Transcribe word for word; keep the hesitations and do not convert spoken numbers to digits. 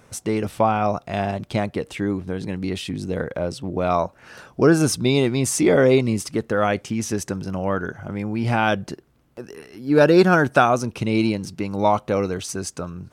data file and can't get through, there's going to be issues there as well. What does this mean? It means C R A needs to get their I T systems in order. I mean, we had, you had eight hundred thousand Canadians being locked out of their system